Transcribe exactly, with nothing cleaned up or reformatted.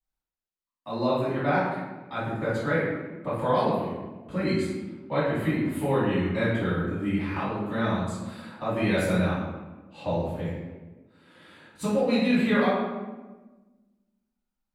I love that you're back. I think that's great. But for all of you, please wipe your feet before you enter the hallowed grounds of the S N L Hall of Fame. So what we do here